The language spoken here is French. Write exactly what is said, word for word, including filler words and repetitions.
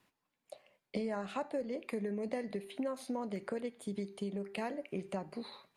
et a rappelé que le modèle de financement des collectivités locales est à bout.